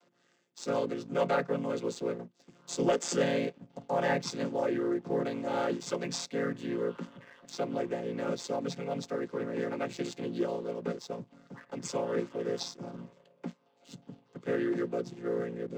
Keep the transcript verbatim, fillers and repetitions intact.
So there's no background noise whatsoever. So let's say on accident while you were recording, uh, something scared you or something like that, you know. So I'm just going to start recording right here, and I'm actually just going to yell a little bit. So I'm sorry for this. Um, prepare your earbuds if you're wearing earbuds.